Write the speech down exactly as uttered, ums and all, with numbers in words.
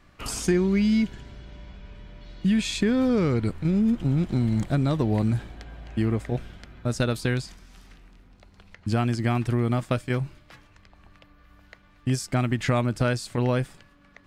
Silly. You should. Mm-mm-mm. Another one. Beautiful. Let's head upstairs. Johnny's gone through enough, I feel. He's gonna be traumatized for life.